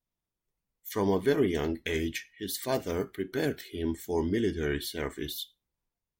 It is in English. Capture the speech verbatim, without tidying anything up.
From a very young age his father prepared him for military service.